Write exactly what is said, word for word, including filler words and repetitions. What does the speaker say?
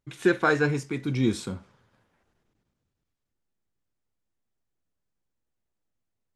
O que você faz a respeito disso?